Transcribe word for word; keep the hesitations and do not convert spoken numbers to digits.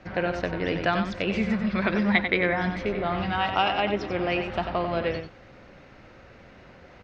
but also really dumb species that probably might be around too long, and I, I, I just released a whole lot of